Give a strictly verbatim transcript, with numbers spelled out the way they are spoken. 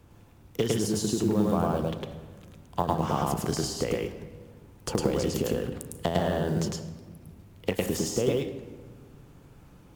Is this a suitable environment on behalf of the state to raise a kid? And if the state